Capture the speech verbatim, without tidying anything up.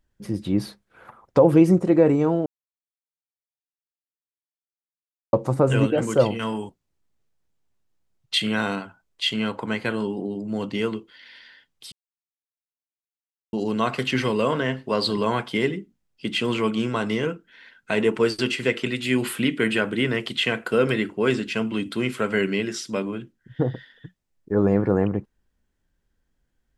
antes disso. Talvez entregariam para fazer Eu lembro, ligação. tinha o. Tinha. Tinha. Como é que era o, o modelo? O Nokia tijolão, né? O azulão aquele, que tinha uns joguinhos maneiro. Aí depois eu tive aquele de o flipper de abrir, né? Que tinha câmera e coisa, tinha Bluetooth, infravermelho, esses bagulho. Eu lembro, eu lembro.